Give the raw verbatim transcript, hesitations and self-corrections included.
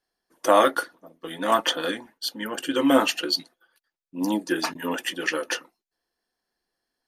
Tak, albo inaczej, z miłości do mężczyzn, nigdy z miłości do rzeczy.